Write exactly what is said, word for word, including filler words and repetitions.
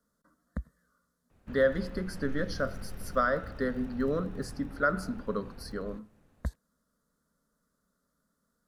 Der wichtigste Wirtschaftszweig der Region ist die Pflanzenproduktion.